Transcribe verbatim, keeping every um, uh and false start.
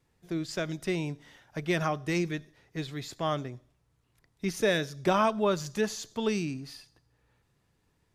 through seventeen, again, how David is responding. He says, God was displeased